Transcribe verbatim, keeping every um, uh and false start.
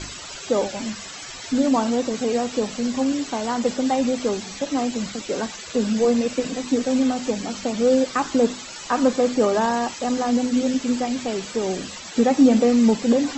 kiểu như mọi người thấy thấy là kiểu cũng không phải làm việc chân tay như kiểu suốt ngày cũng phải kiểu là kiểu ngồi máy tính các thứ thôi, nhưng mà kiểu nó sẽ hơi áp lực áp lực về kiểu là em là nhân viên kinh doanh phải kiểu chịu trách nhiệm về một cái bên